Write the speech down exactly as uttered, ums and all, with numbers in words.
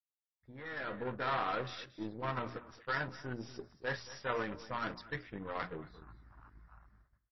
Pierre Bordage is one of France's best-selling science fiction writers.